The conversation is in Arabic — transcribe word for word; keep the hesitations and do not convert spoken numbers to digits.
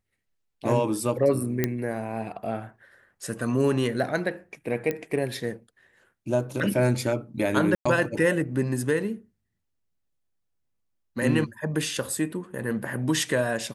اه عندك بالظبط. رزمن، آه، آه، ستاموني، لا عندك تراكات كتيرة لشاب. لا تراك فعلا شاب يعني من عندك بقى اكتر. التالت بالنسبة لي، مع اني ما مم. بحبش شخصيته، يعني ما بحبوش